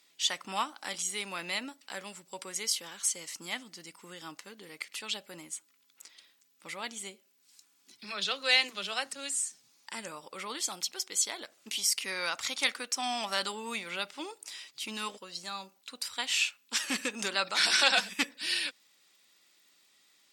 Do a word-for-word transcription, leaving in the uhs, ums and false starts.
Chaque mois, Alizé et moi-même allons vous proposer sur R C F Nièvre de découvrir un peu de la culture japonaise. Bonjour Alizé. Bonjour Gwen, bonjour à tous. Alors, aujourd'hui c'est un petit peu spécial, puisque après quelques temps en vadrouille au Japon, tu nous reviens toute fraîche de là-bas.